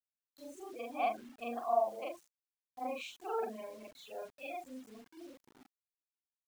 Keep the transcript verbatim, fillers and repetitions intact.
preceded him in all this, an extraordinary mixture of innocence and cruelty.